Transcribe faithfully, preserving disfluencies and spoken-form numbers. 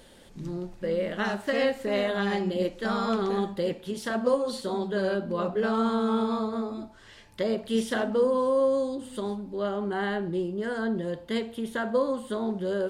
Mon père a fait faire un étang, tes petits sabots sont de bois blanc. Tes petits sabots sont de bois, ma mignonne, tes petits sabots sont de